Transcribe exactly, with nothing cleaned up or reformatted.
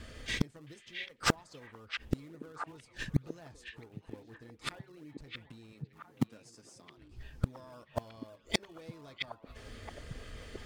And from this genetic crossover, the universe was blessed, quote unquote, with an entirely new type of being, the Sasani, who are, uh, in a way, like our